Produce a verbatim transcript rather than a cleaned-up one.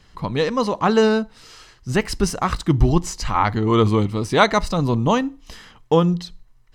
kommen. Ja, immer so alle sechs bis acht Geburtstage oder so etwas. Ja, gab es dann so einen neuen. Und